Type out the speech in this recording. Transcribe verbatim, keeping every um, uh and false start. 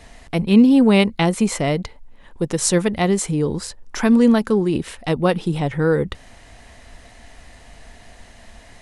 And in he went, as he said, with the servant at his heels, trembling like a leaf at what he had heard.